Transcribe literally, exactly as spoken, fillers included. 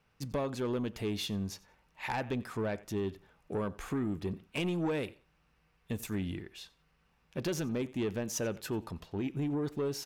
these bugs or limitations have been corrected or improved in any way in three years. That doesn't make the event setup tool completely worthless,